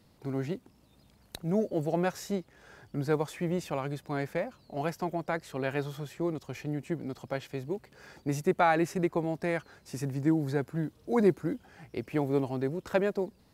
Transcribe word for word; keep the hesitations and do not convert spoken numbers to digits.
technologie. Nous, on vous remercie de nous avoir suivis sur l'Argus point F R. On reste en contact sur les réseaux sociaux, notre chaîne YouTube, notre page Facebook. N'hésitez pas à laisser des commentaires si cette vidéo vous a plu ou déplu. Et puis on vous donne rendez-vous très bientôt.